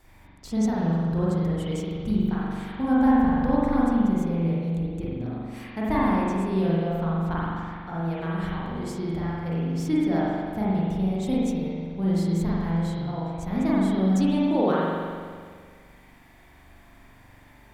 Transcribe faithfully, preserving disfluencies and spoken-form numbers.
身上有很多值得学习的地方，有没有办法多靠近这些人一点点呢？那再来，其实也有一个方法，呃，也蛮好的，就是大家可以试着在每天睡前或者是下班的时候，想一想说，今天过完